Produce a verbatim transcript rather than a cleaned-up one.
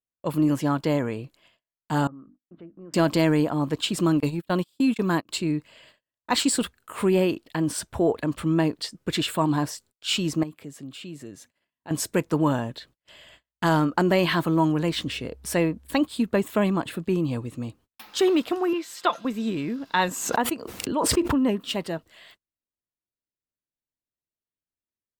of Neal's Yard Dairy. Um, Neal's Yard Dairy are the cheesemonger who've done a huge amount to actually sort of create and support and promote British farmhouse cheesemakers and cheeses and spread the word. Um, and they have a long relationship. So thank you both very much for being here with me. Jamie, can we start with you? As I think lots of people know cheddar